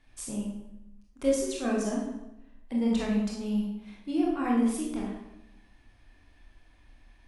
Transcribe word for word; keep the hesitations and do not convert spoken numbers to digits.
See, this is Rosa. And then turning to me, you are Lisita.